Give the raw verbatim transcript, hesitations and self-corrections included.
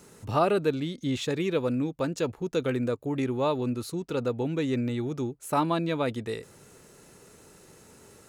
ಭಾರದಲ್ಲಿ ಈ ಶರೀರವನ್ನು ಪಂಚಭೂತಗಳಿಂದ ಕೂಡಿರುವ ಒಂದು ಸೂತ್ರದ ಬೊಂಬೆಯೆನ್ನೆಯುವುದು ಸಾಮಾನ್ಯವಾಗಿದೆ.